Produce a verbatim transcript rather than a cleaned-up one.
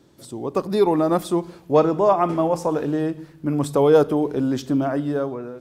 وتقديره لنفسه ورضاه عما وصل إليه من مستوياته الاجتماعية.